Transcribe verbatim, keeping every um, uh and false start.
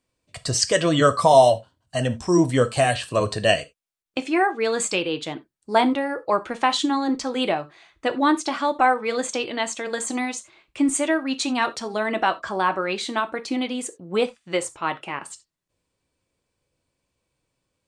to schedule your call and improve your cash flow today. If you're a real estate agent, lender, or professional in Toledo that wants to help our Real Estate Investor listeners, consider reaching out to learn about collaboration opportunities with this podcast.